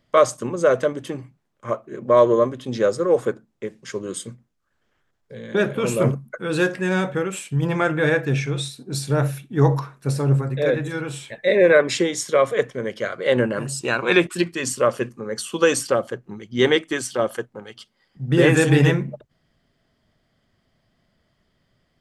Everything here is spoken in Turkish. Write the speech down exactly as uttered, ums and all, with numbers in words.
Bastın mı zaten bütün ha- bağlı olan bütün cihazları off et- etmiş oluyorsun. Evet Ee, onlar da. dostum, özetle ne yapıyoruz? Minimal bir hayat yaşıyoruz. İsraf yok, tasarrufa dikkat Evet. ediyoruz. En önemli şey israf etmemek abi. En önemlisi. Yani elektrik de israf etmemek, su da israf etmemek, yemek de israf etmemek, Bir de benzini de. benim